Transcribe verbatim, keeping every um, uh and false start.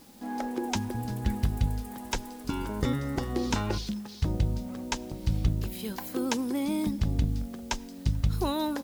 If you're fooling, who